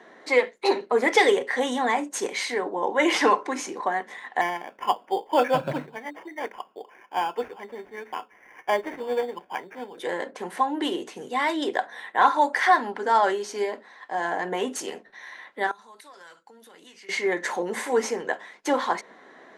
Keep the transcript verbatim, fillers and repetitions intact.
这我觉得这个也可以用来解释我为什么不喜欢呃跑步，或者说不喜欢在室内跑步，呃不喜欢健身房。呃，就是因为那个环境，我觉得挺封闭、挺压抑的，然后看不到一些呃美景，然后做的工作一直是重复性的，就好像